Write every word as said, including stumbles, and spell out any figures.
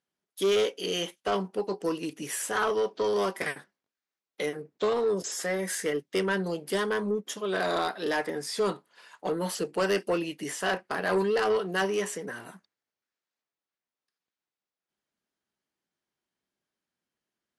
que eh, está un poco politizado todo acá. Entonces, si el tema no llama mucho la, la atención o no se puede politizar para un lado, nadie hace nada.